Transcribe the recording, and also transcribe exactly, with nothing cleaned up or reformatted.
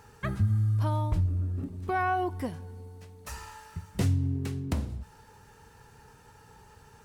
Pawnbroker.